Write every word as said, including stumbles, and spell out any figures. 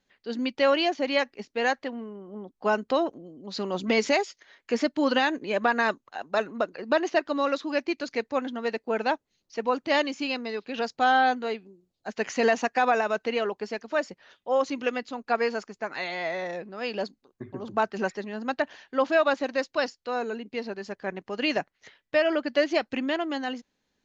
Entonces, mi teoría sería, espérate un, un cuánto, un- no sé, unos meses, que se pudran, y van a, a- van, van- van a estar como los juguetitos que pones, no ve de cuerda, se voltean y siguen medio que raspando y hasta que se les acaba la batería o lo que sea que fuese. O simplemente son cabezas que están, eh, ¿no? Y las, con los bates las terminas de matar. Lo feo va a ser después, toda la limpieza de esa carne podrida. Pero lo que te decía, primero me analizo